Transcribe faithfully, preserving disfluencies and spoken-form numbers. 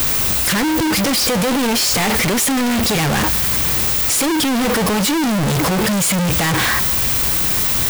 監督としてデビューした黒澤明はせんきゅうひゃくごじゅうねんに公開された